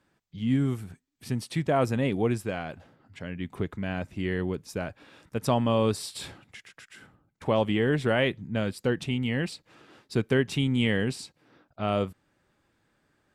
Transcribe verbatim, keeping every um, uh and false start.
you've, since two thousand eight, what is that? I'm trying to do quick math here. What's that? That's almost twelve years, right? No, it's thirteen years. So thirteen years of